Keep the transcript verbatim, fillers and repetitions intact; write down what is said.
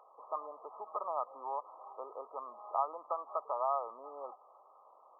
Este ambiente súper negativo, el, el que hablen tanta cagada de mí, el